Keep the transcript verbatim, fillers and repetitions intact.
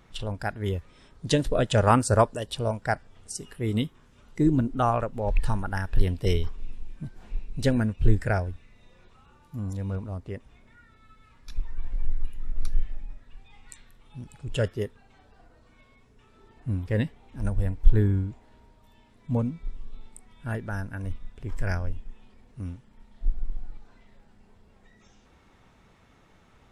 ฉลองกัดเวียจังพอจะร้อนสรบได้ฉลองกัดสิควีนี้คือมันดอลระบบธรรมดาเปลี่ยนเตจังมันพลือกล่าวยังมือดอเตียนกูจอยเจ็ดแค่นี้อันนั้นเพียงพลือมุนhai bànอันนี้พลือกล่าว